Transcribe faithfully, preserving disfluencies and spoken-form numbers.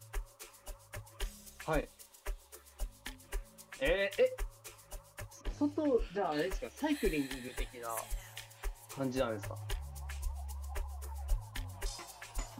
はい。えー、え、外、じゃああれですか、サイクリング的な感じなんですか？